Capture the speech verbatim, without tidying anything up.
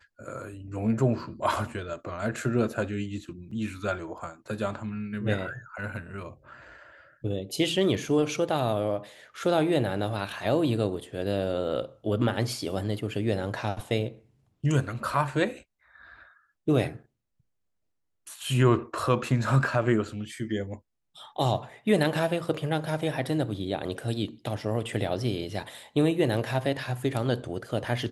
呃容易中暑吧。我觉得本来吃热菜就一直一直在流汗，再加上他们那边还对。还是很热。对，其实你说说到说到越南的话，还有一个我觉得我蛮喜欢的，就是越南咖啡。越南咖啡对，有和平常咖啡有什么区别吗？哦，越南咖啡和平常咖啡还真的不一样，你可以到时候去了解一下，因为越南咖啡它非常的独特，它是